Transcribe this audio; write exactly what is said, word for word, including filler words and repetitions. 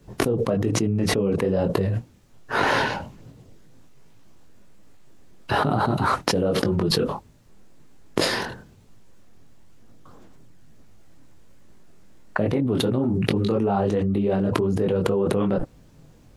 तो पद चिन्ह छोड़ते जाते हैं। हाँ, चलो अब तुम पूछो। कठिन पूछो तुम तुम तो लाल झंडी वाला पूछ दे रहे हो, तो वो तो मैं